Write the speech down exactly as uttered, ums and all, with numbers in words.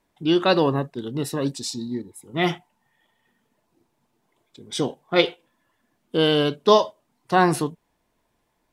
硫化銅になってるんで、それは ワンシーユー ですよね。いきましょう。はい。えー、っと、炭素